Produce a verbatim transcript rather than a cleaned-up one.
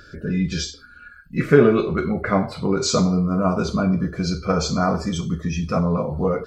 You just, you feel a little bit more comfortable at some of them than others, mainly because of personalities or because you've done a lot of work.